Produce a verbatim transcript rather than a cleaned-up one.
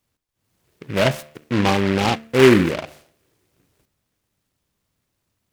Vestmannaeyjar